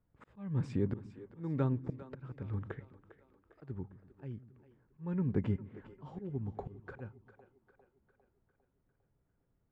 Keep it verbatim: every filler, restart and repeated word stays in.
pharmacy ꯑꯗꯨ ꯅꯨꯡꯗꯥꯡ ꯄꯨꯡ ꯇꯔꯥꯗ ꯂꯣꯟꯈ꯭ꯔꯦ, ꯑꯗꯨꯕꯨ ꯑꯩ ꯃꯅꯨꯡꯗꯒꯤ ꯑꯍꯧꯕ ꯃꯈꯣꯟ ꯈꯔ